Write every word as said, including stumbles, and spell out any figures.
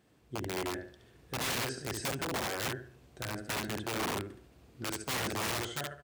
you name it. It is a simple wire that has been into a loop. This thing is not sharp.